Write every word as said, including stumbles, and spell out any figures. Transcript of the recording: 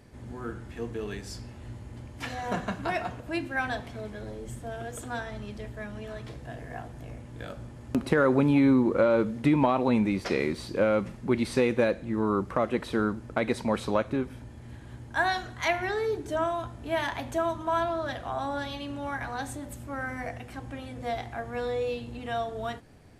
We're hillbillies. Yeah, we're, we've grown up hillbillies, so it's not any different. We like it better out there. Yeah. Tara, when you uh, do modeling these days, uh, would you say that your projects are, I guess, more selective? Um, I really don't, yeah, I don't model at all anymore unless it's for a company that I really, you know, want